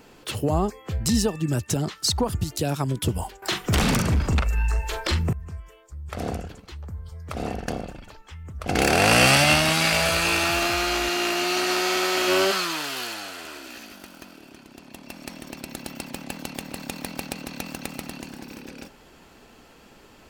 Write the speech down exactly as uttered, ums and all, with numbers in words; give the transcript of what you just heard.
trois, dix heures du matin, Square Picard à Montauban.